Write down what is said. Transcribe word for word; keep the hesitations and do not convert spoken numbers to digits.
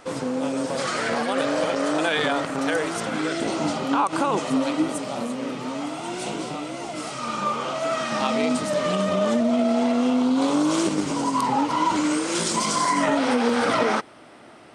I want it, but I know, yeah, Terry's doing it. Oh, cool. That'll be interesting.